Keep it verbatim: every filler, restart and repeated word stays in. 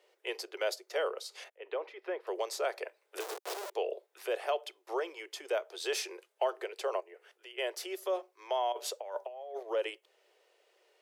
into domestic terrorists. And don't you think for one second that the people that helped bring you to that position aren't going to turn on you. The Antifa mobs are already